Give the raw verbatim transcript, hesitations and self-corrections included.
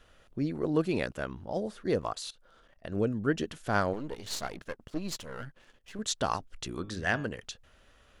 We were looking at them, all three of us, and when Bridget found a sight that pleased her, she would stop to examine it.